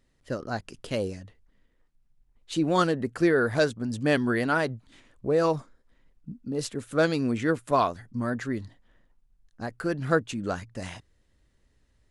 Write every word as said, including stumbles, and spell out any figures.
felt like a cad. She wanted to clear her husband's memory, and I'd, well, Mister Fleming was your father, Marjorie, and I couldn't hurt you like that.